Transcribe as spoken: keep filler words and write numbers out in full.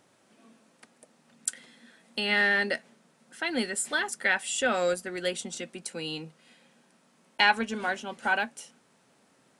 And finally, this last graph shows the relationship between average and marginal product